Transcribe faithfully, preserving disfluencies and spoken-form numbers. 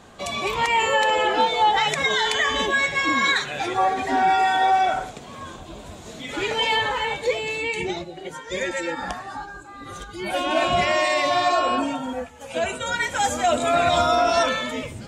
저희 소원에서 왔어요.